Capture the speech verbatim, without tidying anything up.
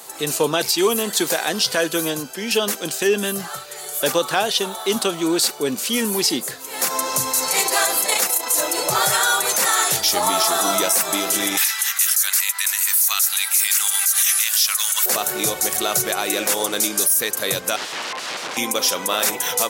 Informationen zu Veranstaltungen, Büchern und Filmen, Reportagen, Interviews und viel Musik.